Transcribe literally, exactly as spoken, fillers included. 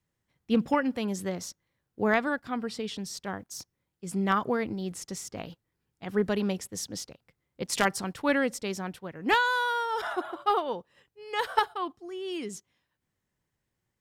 The important thing is this: wherever a conversation starts is not where it needs to stay. Everybody makes this mistake. It starts on Twitter, it stays on Twitter. No, no, please.